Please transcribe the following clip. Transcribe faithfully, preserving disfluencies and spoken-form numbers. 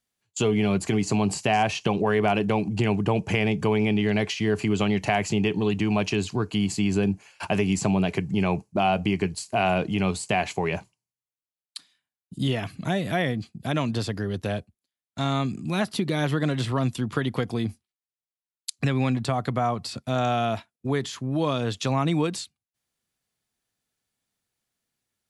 So, you know, it's going to be someone's stash. Don't worry about it. Don't, you know, don't panic going into your next year. If he was on your tax and he didn't really do much his rookie season, I think he's someone that could, you know, uh, be a good, uh, you know, stash for you. Yeah, I, I, I don't disagree with that. Um, last two guys, we're going to just run through pretty quickly. That we wanted to talk about, uh, which was Jelani Woods.